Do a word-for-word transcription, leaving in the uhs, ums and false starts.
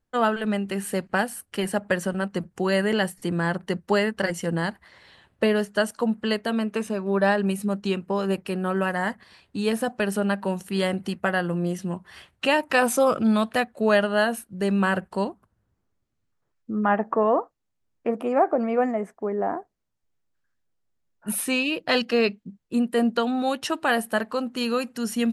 probablemente sepas que esa persona te puede lastimar, te puede traicionar, pero estás completamente segura al mismo tiempo de que no lo hará y esa persona confía en ti para lo mismo. ¿Qué acaso no te acuerdas de Marco? Marco, el que iba conmigo en la escuela. Sí, el que intentó mucho para estar contigo y tú